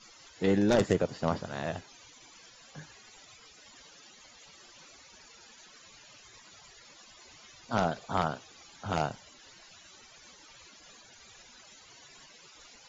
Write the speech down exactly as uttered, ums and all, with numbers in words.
えらい生活してましたね。はい、はい、はい。